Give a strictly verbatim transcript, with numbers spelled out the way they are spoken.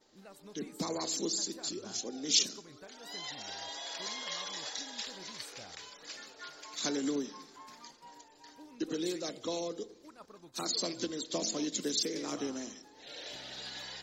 the powerful city of our nation. Hallelujah. You believe that God has something in store for you today? Say loud, amen.